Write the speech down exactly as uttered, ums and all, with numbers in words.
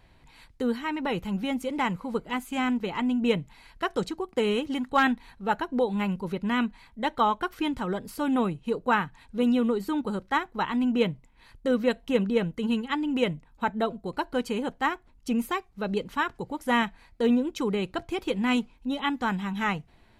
Từ hai mươi bảy thành viên Diễn đàn khu vực a sê an về an ninh biển, các tổ chức quốc tế liên quan và các bộ ngành của Việt Nam đã có các phiên thảo luận sôi nổi, hiệu quả về nhiều nội dung của hợp tác và an ninh biển, từ việc kiểm điểm tình hình an ninh biển, hoạt động của các cơ chế hợp tác, chính sách và biện pháp của quốc gia tới những chủ đề cấp thiết hiện nay như an toàn hàng hải,